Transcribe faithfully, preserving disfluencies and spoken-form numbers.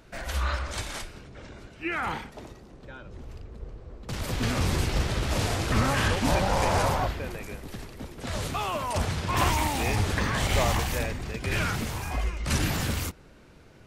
Yeah. Got him. That nigga. Oh! Garbage ass nigga.